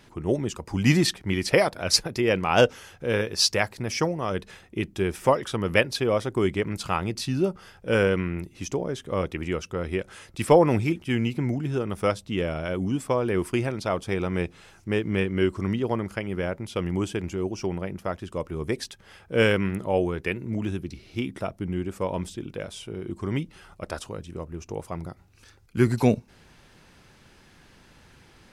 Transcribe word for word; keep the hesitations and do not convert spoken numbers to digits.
økonomisk og politisk, militært. Altså, det er en meget øh, stærk nation og et, et øh, folk, som er vant til også at gå igennem trange tider øh, historisk, og det vil de også gøre her. De får nogle helt unikke muligheder, når først de er, er ude for at lave frihandelsaftaler med, med, med, med økonomier rundt omkring i verden, som i modsætning til eurozonen rent faktisk oplever vækst. Øh, og den mulighed vil de helt klart benytte for at omstille deres økonomi, og der tror jeg, de vil opleve stor fremgang. Lykke god.